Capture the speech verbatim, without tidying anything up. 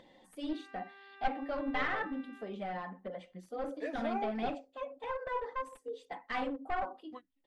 racista, é porque o dado que foi gerado pelas pessoas que Exato. Estão na internet é, é um dado racista. Aí qual que...